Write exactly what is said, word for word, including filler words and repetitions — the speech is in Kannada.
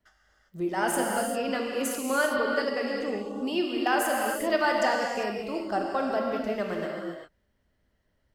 ವಿಳಾಸದ ಬಗ್ಗೆ ನಮ್ಗೆ ಸುಮಾರು ಗೊಂದಲಗಳಿದ್ರು ನೀವ್ ವಿಳಾಸದ ನಿಖರವಾದ ಜಾಗಕ್ಕೆ ಅಂತೂ ಕರ್ಕೊಂಡ್ ಬಂದ್ಬಿಟ್ರಿ ನಮ್ಮನ್ನ.